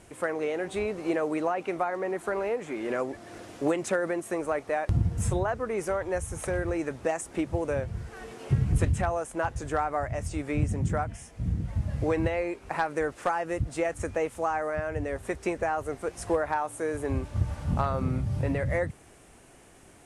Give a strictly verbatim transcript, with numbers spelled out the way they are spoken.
Friendly energy, you know, we like environmentally friendly energy, you know, wind turbines, things like that. Celebrities aren't necessarily the best people to, to tell us not to drive our S U Vs and trucks. When they have their private jets that they fly around and their fifteen thousand foot square houses and, um, and their air